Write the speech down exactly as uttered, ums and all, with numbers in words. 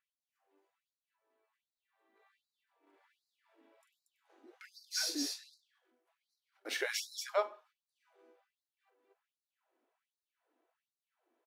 Si. Je sais pas.